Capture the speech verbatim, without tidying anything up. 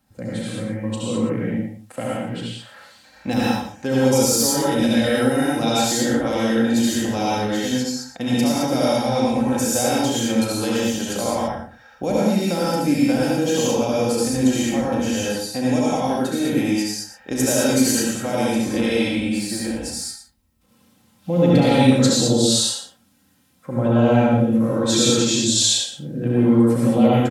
Thanks for being the most motivating factors. Now, there was a story in the Area Room last year about your industry collaborations, and you talked about how important establishing those relationships are. What have you found to be beneficial about those industry partnerships, and what opportunities is that research providing to A A B students? One of the guiding principles for my lab and for our research is that we work from the laboratory